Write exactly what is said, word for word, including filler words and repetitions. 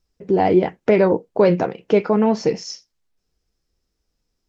playa, pero cuéntame, ¿qué conoces?